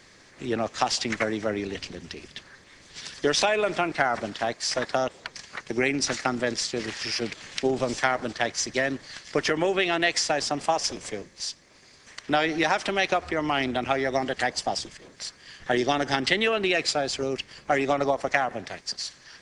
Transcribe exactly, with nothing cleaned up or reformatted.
you know, costing very, very little indeed. You're silent on carbon tax. I thought the Greens had convinced you that you should move on carbon tax again, but you're moving on excise on fossil fuels. Now, you have to make up your mind on how you're going to tax fossil fuels. Are you going to continue on the excise route, or are you going to go for carbon taxes?